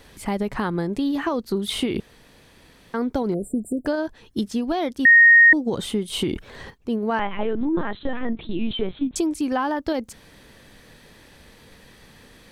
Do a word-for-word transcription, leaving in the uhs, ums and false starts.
塞德卡门第一号组曲、当斗牛士之歌以及威尔第布果序曲，另外还有努马社和体育学系竞技啦啦队。